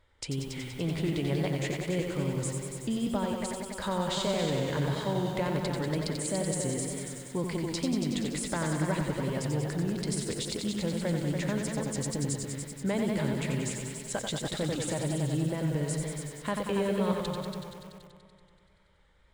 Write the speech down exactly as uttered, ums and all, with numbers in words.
including electric vehicles, e-bikes, car sharing, and the whole gamut of related services, will continue to expand rapidly as more commuters switch to eco-friendly transport systems. Many countries, such as the twenty-seven E U members, have earmarked